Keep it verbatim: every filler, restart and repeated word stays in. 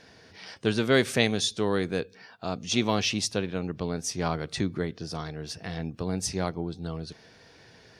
There's a very famous story that uh, Givenchy studied under Balenciaga, two great designers, and Balenciaga was known as